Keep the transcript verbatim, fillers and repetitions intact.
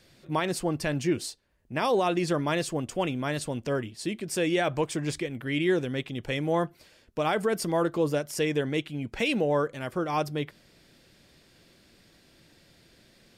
minus one ten juice. Now a lot of these are minus one twenty, minus one thirty. So you could say, yeah, books are just getting greedier. They're making you pay more. But I've read some articles that say they're making you pay more, and I've heard odds make